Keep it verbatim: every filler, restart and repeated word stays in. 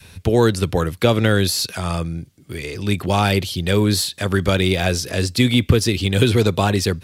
boards, the board of governors, um, league-wide. He knows everybody. As as Doogie puts it, he knows where the bodies are